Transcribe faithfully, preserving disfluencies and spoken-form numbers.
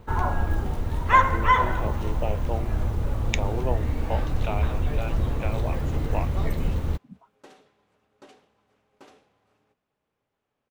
頭條大風，九龍塘大行街而家橫風橫雨。